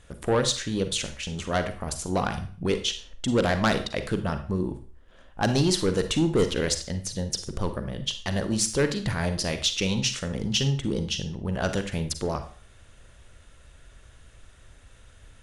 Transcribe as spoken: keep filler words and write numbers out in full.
The forest tree obstructions right across the line, which, do what I might, I could not move. And these were the two bitterest incidents of the pilgrimage, and at least thirty times I exchanged from engine to engine when other trains blocked.